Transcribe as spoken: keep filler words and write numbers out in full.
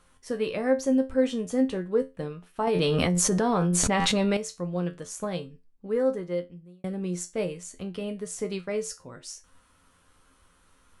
So the Arabs and the Persians entered with them, fighting, and Sidon, snatching a mace from one of the slain, wielded it in the enemy's face and gained the city racecourse.